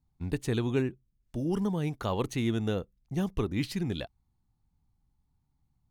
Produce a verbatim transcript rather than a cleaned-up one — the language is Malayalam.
ന്റെ ചെലവുകൾ പൂർണ്ണമായും കവർ ചെയ്യുമെന്ന് ഞാൻ പ്രതീക്ഷിച്ചിരുന്നില്ല.